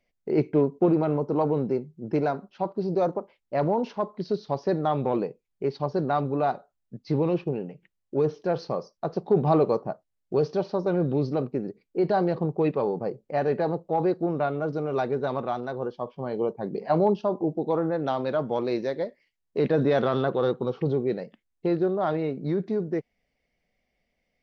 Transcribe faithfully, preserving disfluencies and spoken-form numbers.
একটু পরিমাণ মতো লবণ দিন, দিলাম, সবকিছু দেওয়ার পর এমন সবকিছু সসের নাম বলে, এই সসের নামগুলা জীবনেও শুনিনি। ওয়েস্টার সস, আচ্ছা খুব ভালো কথা। ওয়েস্টার সস আমি বুঝলাম, কি এটা আমি এখন কই পাবো ভাই? আর এটা আমার কবে কোন রান্নার জন্য লাগে যে আমার রান্নাঘরে সবসময় এগুলো থাকবে? এমন সব উপকরণের নাম এরা বলে এই জায়গায়, এটা দিয়ে আর রান্না করার কোনো সুযোগই নাই। সেই জন্য আমি ইউটিউব